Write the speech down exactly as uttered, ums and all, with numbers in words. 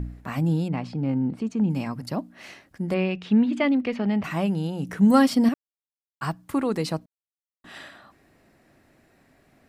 많이 나시는 시즌이네요. 그죠? 근데 김희자님께서는 다행히 근무하시는 앞으로 되셨